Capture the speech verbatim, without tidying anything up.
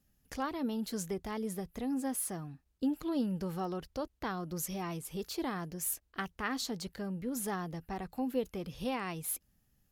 Claramente os detalhes da transação, incluindo o valor total dos reais retirados, a taxa de câmbio usada para converter reais